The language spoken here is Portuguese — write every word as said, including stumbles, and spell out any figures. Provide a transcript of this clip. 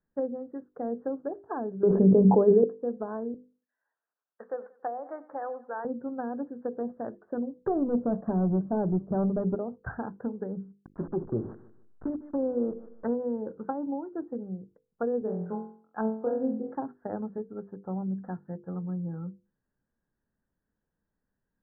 a gente esquece os detalhes. Assim, tem coisa que você vai... Você pega e quer usar e do nada você percebe que você não tem na sua casa, sabe? Que ela não vai brotar também. Tipo o quê? Tipo, é, vai muito assim... Por exemplo, as coisas de café. Eu não sei se você toma muito café pela manhã.